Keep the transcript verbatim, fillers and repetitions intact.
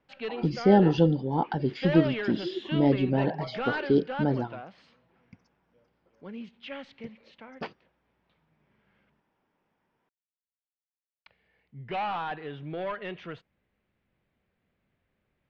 Il sert le jeune roi avec fidélité, mais a du mal à supporter Mazarin. God is more interested